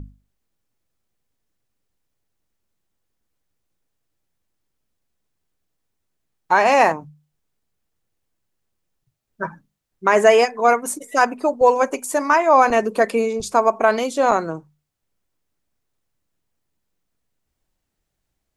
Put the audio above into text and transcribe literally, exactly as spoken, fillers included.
Ah, é? Mas aí agora você sabe que o bolo vai ter que ser maior, né, do que aquele que a gente estava planejando.